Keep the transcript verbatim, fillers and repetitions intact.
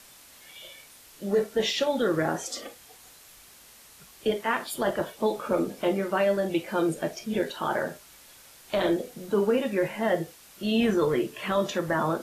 With the shoulder rest, it acts like a fulcrum, and your violin becomes a teeter-totter. And the weight of your head easily counterbalances